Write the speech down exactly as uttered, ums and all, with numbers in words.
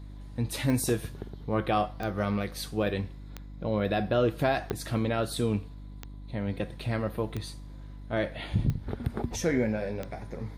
intensive workout ever. I'm like sweating. Don't worry, that belly fat is coming out soon. Can't even get the camera focused. Alright, I'll show you in the, in the bathroom.